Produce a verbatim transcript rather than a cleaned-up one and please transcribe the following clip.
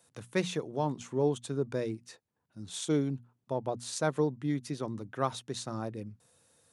The fish at once rose to the bait, and soon Bob had several beauties on the grass beside him.